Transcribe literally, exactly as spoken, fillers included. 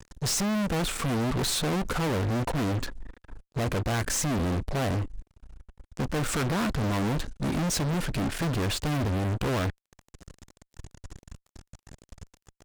The scene thus framed was so colored and quaint, like a back scene in a play, that they forgot a moment the insignificant figure standing in the door.